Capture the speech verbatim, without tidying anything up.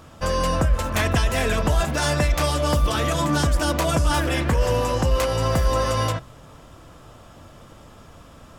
Это не любовь далеко, но вдвоем нам с тобой по приколу.